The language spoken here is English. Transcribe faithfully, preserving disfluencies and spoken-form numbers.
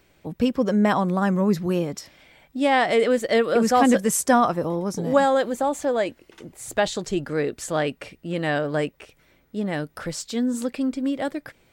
Well, people that met online were always weird. Yeah, it was. It was, it was also, kind of the start of it all, wasn't it? Well, it was also like specialty groups, like you know, like you know, Christians looking to meet other